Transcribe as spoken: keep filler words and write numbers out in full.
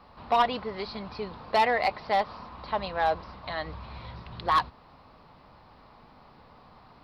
body position to better access tummy rubs and lap